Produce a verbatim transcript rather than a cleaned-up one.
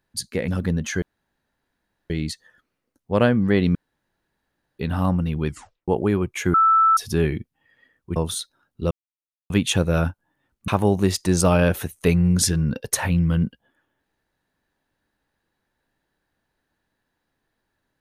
getting hugging the trees. What I'm really in harmony with what we were true to do, which was love each other, have all this desire for things and attainment.